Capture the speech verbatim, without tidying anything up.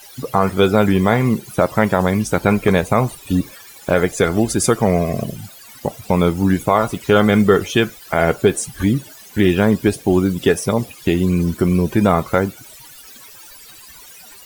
en le faisant lui-même, ça prend quand même une certaine connaissance. Puis avec Cerveau, c'est ça qu'on bon, qu'on a voulu faire, c'est créer un membership à petit prix, puis les gens ils puissent poser des questions, puis qu'il y ait une communauté d'entraide.